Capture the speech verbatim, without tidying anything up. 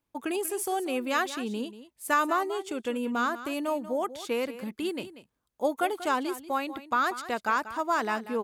ઓગણીસસો નેવ્યાશીની સામાન્ય ચૂંટણીમાં તેનો વોટ શેર ઘટીને ઓગણચાલીસ પોઇન્ટ પાંચ ટકા થવા લાગ્યો.